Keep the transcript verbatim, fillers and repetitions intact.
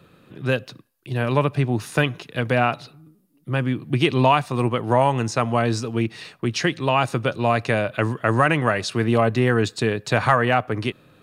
that, you know, a lot of people think about, maybe we get life a little bit wrong in some ways, that we we treat life a bit like a, a, a running race where the idea is to to hurry up and get